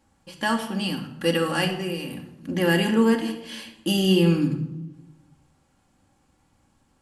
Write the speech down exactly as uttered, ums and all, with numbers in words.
Estados Unidos, pero hay de, de varios lugares y